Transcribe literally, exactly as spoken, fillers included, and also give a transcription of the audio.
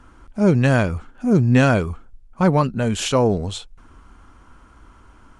Oh no, oh no, I want no souls.